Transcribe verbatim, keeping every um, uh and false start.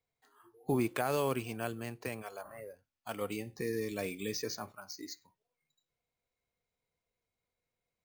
Ubicado originalmente en Alameda, al oriente de la Iglesia San Francisco.